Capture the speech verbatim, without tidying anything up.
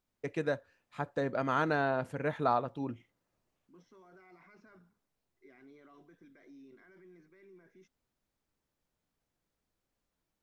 كده حتى يبقى معانا في الرحلة على طول؟ بص، هو ده على حسب يعني رغبة الباقيين. انا بالنسبة لي مفيش